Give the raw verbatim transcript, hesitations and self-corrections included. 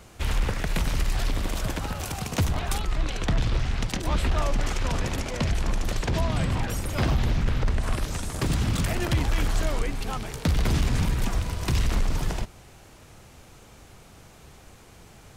Incoming!